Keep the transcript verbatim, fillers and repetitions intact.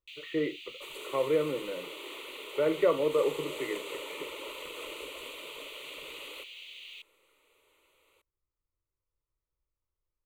şey kavrayamıyorum yani. Belki ama o da okudukça gelecek bir şey.